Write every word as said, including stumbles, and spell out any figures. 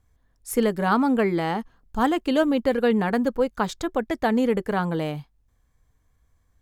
சில கிராமங்கள்ல பல கிலோமீட்டர்கள் நடந்து போய் கஷ்டப்பட்டு தண்ணீர் எடுக்கறாங்களே.